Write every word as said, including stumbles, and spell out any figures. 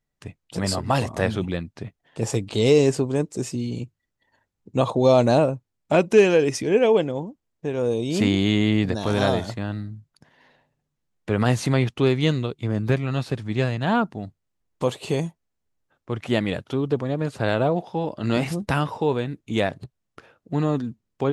Se Menos mal está de supone suplente. que se quede de suplente si no ha jugado nada. Antes de la lesión era bueno, pero de ahí, Sí, después de la nada. lesión. Pero más encima yo estuve viendo y venderlo no serviría de nada, po. ¿Por qué? Porque ya, mira, tú te ponías a pensar, Araujo no es Ujú. tan joven y ya, uno